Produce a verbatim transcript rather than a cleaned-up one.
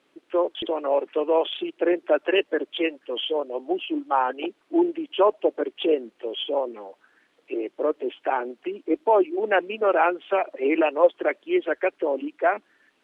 sono ortodossi, trentatré per cento sono musulmani, un diciotto per cento sono eh, protestanti e poi una minoranza è la nostra Chiesa cattolica